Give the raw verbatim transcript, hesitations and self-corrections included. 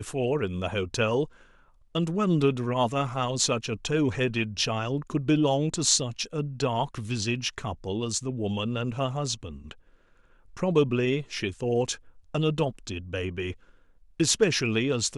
before in the hotel, and wondered rather how such a tow-headed child could belong to such a dark-visaged couple as the woman and her husband. Probably, she thought, an adopted baby, especially as the